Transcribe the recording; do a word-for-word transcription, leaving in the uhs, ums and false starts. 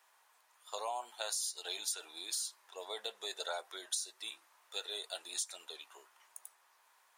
Huron has rail service provided by the Rapid City, Perry and Eastern Railroad.